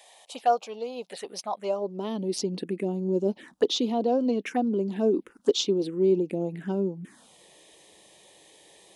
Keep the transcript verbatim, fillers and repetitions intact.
She felt relieved that it was not the old man who seemed to be going with her, but she had only a trembling hope that she was really going home.